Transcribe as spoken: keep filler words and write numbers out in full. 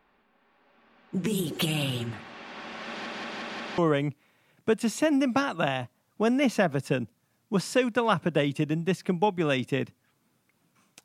The game. But to send him back there when this Everton was so dilapidated and discombobulated,